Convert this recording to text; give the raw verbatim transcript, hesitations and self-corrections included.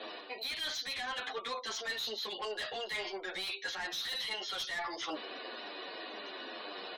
Jedes vegane Produkt, das Menschen zum Umdenken bewegt, ist ein Schritt hin zur Stärkung von